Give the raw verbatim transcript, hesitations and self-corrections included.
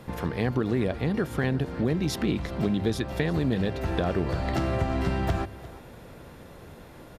from Amber Leah and her friend Wendy Speak when you visit family minute dot org.